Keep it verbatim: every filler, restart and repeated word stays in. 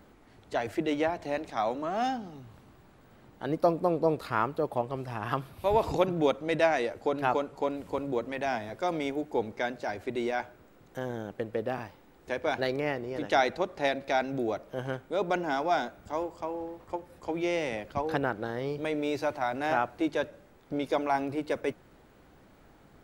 จ่ายฟิดยะแทนเขามั้งอันนี้ต้องต้องต้องถามเจ้าของคำถามเพราะว่าคนบวชไม่ได้อะคนคนคนคนบวชไม่ได้อะก็มีหุกมการจ่ายฟิดยะอ่าเป็นไปได้ใช่ปะในแง่นี้จ่ายทดแทนการบวชแล้วปัญหาว่าเขาเขาเขาเขาแย่เขาขนาดไหนไม่มีสถานะที่จะมีกำลังที่จะไป